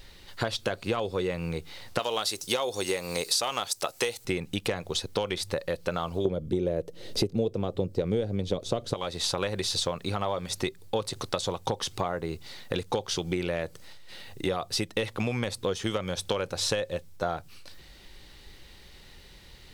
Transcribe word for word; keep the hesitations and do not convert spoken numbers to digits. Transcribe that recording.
hashtag jauhojengi. Tavallaan sitten jauhojengi-sanasta tehtiin ikään kuin se todiste, että nämä on huumebileet. Sitten muutama tuntia myöhemmin se on, saksalaisissa lehdissä se on ihan avoimesti otsikkotasolla Cox Party, eli koksubileet. Ja sitten ehkä mun mielestä olisi hyvä myös todeta se, että